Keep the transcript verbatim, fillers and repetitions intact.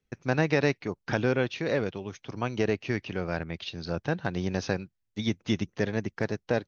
Etmene gerek yok. Kalori açığı evet oluşturman gerekiyor kilo vermek için zaten. Hani yine sen yed- yediklerine dikkat et